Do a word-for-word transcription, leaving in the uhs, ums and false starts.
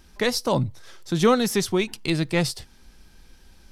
guest on. So joining us this week is a guest